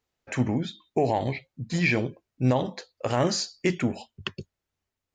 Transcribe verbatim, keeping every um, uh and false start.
Toulouse, Orange, Dijon, Nantes, Reims et Tours.